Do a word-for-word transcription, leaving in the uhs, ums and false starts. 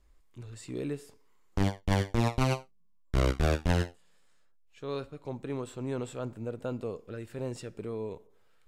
los decibeles. Yo después comprimo el sonido, no se va a entender tanto la diferencia, pero